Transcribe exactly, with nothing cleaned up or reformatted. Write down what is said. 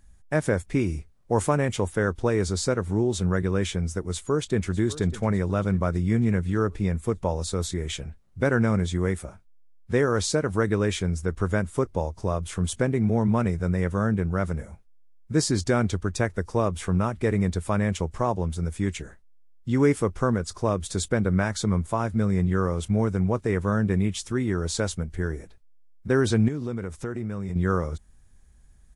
F F P, or Financial Fair Play, is a set of rules and regulations that was first introduced in twenty eleven by the Union of European Football Association, better known as UEFA. They are a set of regulations that prevent football clubs from spending more money than they have earned in revenue. This is done to protect the clubs from not getting into financial problems in the future. UEFA permits clubs to spend a maximum five million euros more than what they have earned in each three-year assessment period. There is a new limit of thirty million euros.